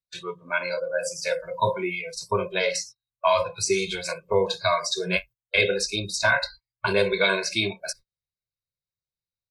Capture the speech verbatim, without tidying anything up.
group and many other residents there for a couple of years to put in place all the procedures and protocols to enable a scheme to start. And then we got in a scheme, a